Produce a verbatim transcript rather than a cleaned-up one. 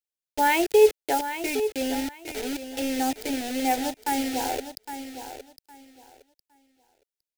Why did Doctor James in Nottingham never find out?